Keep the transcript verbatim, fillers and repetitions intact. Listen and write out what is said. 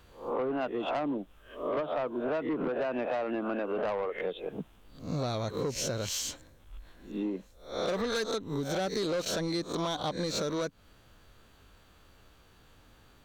કોઈના છાનું બસ આ ગુજરાતી પ્રજાને કારણે મને બધા ઓળખે છે. વાહ વાહ, ખૂબ સરસ. પ્રફુલભાઈ, તો ગુજરાતી લોક સંગીતમાં આપની શરૂઆત